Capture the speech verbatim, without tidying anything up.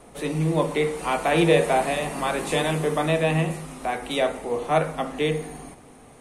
से new update आता ही रहता है। हमारे चैनल पे बने रहें ताकि आपको हर अपडेट